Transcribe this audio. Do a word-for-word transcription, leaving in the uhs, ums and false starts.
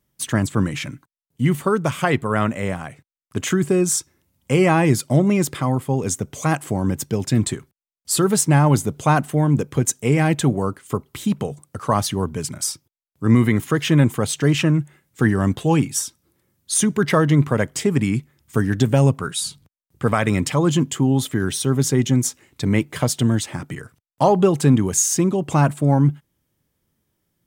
Transformation. You've heard the hype around A I. The truth is, A I is only as powerful as the platform it's built into. ServiceNow is the platform that puts A I to work for people across your business, removing friction and frustration for your employees, supercharging productivity for your developers, providing intelligent tools for your service agents to make customers happier, all built into a single platform